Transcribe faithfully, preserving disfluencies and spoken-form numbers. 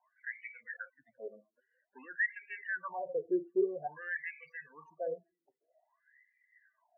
हाम्रो